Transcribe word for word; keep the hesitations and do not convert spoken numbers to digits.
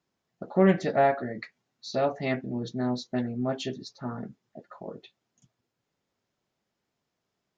According to Acrigg, Southampton was now spending much of his time at court.